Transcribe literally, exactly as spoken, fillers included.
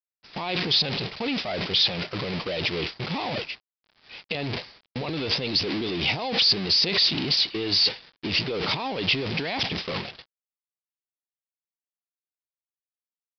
five percent to twenty-five percent are going to graduate from college. And one of the things that really helps in the sixties is if you go to college, you have a draft deferment.